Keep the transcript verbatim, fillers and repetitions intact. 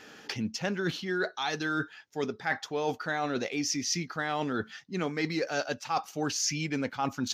contender here, either for the Pac twelve crown or the A C C crown, or, you know, maybe a, a top four seed in the conference